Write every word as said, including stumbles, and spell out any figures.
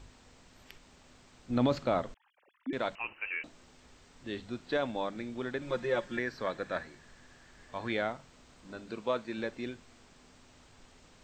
नमस्कार, मी राकेश. देशदूतच्या मॉर्निंग बुलेटिनमध्ये आपले स्वागत आहे. पाहूया नंदुरबार जिल्ह्यातील